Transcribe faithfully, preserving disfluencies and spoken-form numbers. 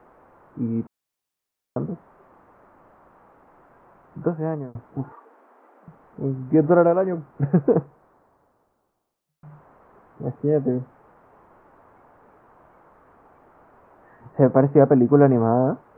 Y ¿cuántos? doce años. Uf. diez dólares al año. Imagínate. Se parecía a película animada.